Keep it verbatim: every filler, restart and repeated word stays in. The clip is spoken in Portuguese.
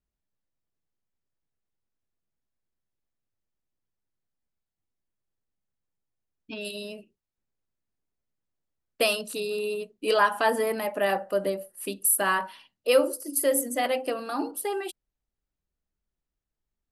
Sim, tem que ir lá fazer, né, para poder fixar. Eu, se te ser sincera, que eu não sei mexer